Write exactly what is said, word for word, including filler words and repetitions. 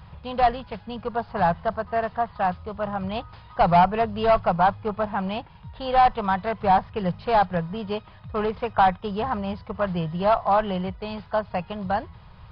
चटनी डाली, चटनी के ऊपर सलाद का पत्ता रखा, सलाद के ऊपर हमने कबाब रख दिया और कबाब के ऊपर हमने खीरा, टमाटर, प्याज के लच्छे आप रख दीजिए, थोड़े से काट के ये हमने इसके ऊपर दे दिया। और ले लेते हैं इसका सेकंड बंद।